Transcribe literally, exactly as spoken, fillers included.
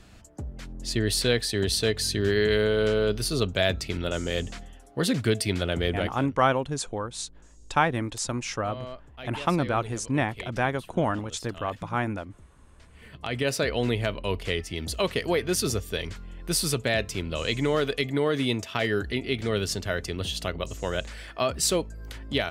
Series six, Series six, Series... Uh, this is a bad team that I made. Where's a good team that I made and back then? Unbridled his horse, tied him to some shrub, uh, and hung about his neck okay a bag of corn which they brought behind them. I guess I only have okay teams. Okay, wait, this is a thing. This was a bad team, though. Ignore the ignore the entire ignore this entire team. Let's just talk about the format. Uh, so, yeah,